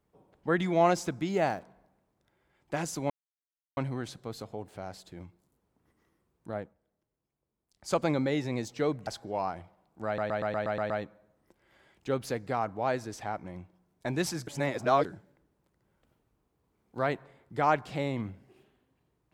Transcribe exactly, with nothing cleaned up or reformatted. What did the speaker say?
Where do you want us to be at? That's the one who we're supposed to hold fast to, right? Something amazing is Job asked why, right, right, right, right, right, right. Job said, God, why is this happening? And this is his name, right? God came